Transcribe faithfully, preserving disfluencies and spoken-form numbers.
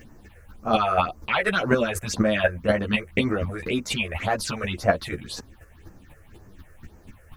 Uh, I did not realize this man, Brandon Ingram, who's eighteen, had so many tattoos.